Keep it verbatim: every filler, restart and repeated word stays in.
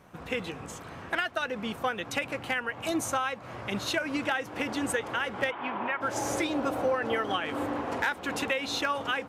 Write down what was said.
pigeons. And I thought it'd be fun to take a camera inside and show you guys pigeons that I bet you've never seen before in your life. After today's show, I